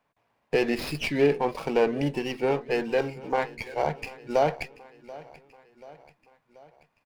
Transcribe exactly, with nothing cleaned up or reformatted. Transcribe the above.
Elle est située entre la Mid River et l'Elmacrac Lake.